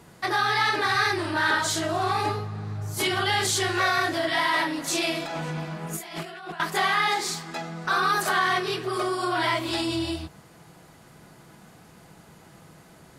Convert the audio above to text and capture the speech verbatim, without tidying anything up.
Dans la main, nous marcherons sur le chemin de l'amitié, celle que l'on partage entre amis pour la vie.